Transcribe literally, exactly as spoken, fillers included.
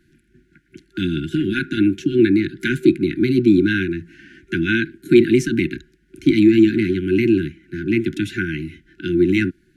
เออเขาบอกว่าตอนช่วงนั้นเนี่ยกราฟิกเนี่ยไม่ได้ดีมากนะแต่ว่าควีนอลิซาเบธอ่ะที่อายุเยอะๆเนี่ยยังมาเล่นเลยนะครับเล่นกับเจ้าชายเออวิลเลียม